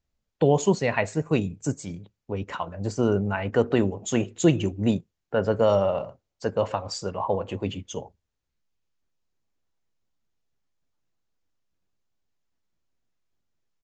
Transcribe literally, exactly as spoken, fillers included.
多数时间还是会以自己为考量，就是哪一个对我最最有利的这个这个方式，然后我就会去做。